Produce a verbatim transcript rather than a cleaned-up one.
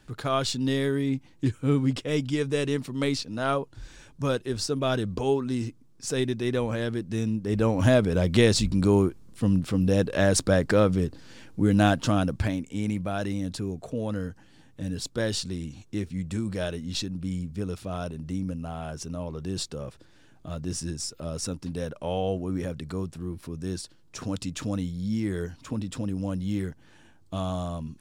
precautionary. We can't give that information out. But if somebody boldly say that they don't have it, then they don't have it. I guess you can go from, from that aspect of it. We're not trying to paint anybody into a corner, and especially if you do got it, you shouldn't be vilified and demonized and all of this stuff. Uh, this is uh, something that all we have to go through for this twenty twenty year, twenty twenty-one year. Um,